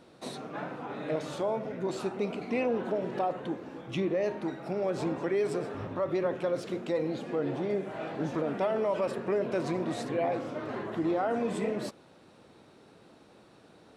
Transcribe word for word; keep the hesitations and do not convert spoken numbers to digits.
É só você tem que ter um contato direto com as empresas para ver aquelas que querem expandir, implantar novas plantas industriais, criarmos um